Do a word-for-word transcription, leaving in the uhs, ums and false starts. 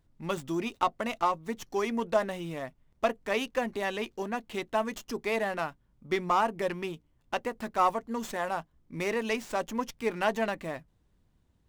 ਮਜ਼ਦੂਰੀ ਆਪਣੇ ਆਪ ਵਿੱਚ ਕੋਈ ਮੁੱਦਾ ਨਹੀਂ ਹੈ, ਪਰ ਕਈ ਘੰਟਿਆਂ ਲਈ ਉਨ੍ਹਾਂ ਖੇਤਾਂ ਵਿੱਚ ਝੁਕੇ ਰਹਿਣਾ, ਬਿਮਾਰ ਗਰਮੀ ਅਤੇ ਥਕਾਵਟ ਨੂੰ ਸਹਿਣਾ ਮੇਰੇ ਲਈ ਸੱਚਮੁੱਚ ਘਿਰਣਾਜਨਕ ਹੈ।